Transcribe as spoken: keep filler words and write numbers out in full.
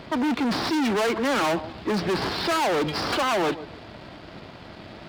What we can see right now is this solid, solid